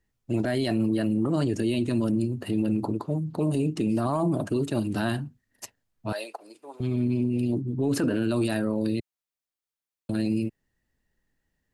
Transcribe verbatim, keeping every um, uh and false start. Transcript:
Người ta dành dành rất là nhiều thời gian cho mình thì mình cũng có cống hiến chừng đó mọi thứ cho người ta. Và em cũng ừm, muốn xác định lâu dài rồi.